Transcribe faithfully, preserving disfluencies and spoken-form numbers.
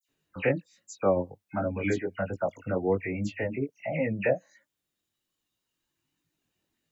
Okay. So మన మురళి చెప్పినట్టు తప్పకుండా ఓటు వేయించండి. అండ్